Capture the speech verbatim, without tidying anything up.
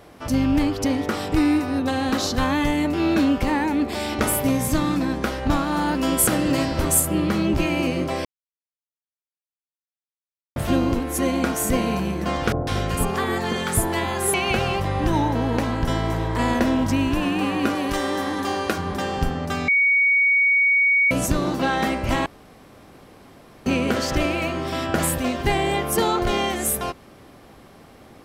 Dem ich dich überschreiben kann, dass die Sonne morgens in den Osten geht. Flut sich sehen, das alles, das liegt nur an dir. So weit kann hier stehen, dass die Welt so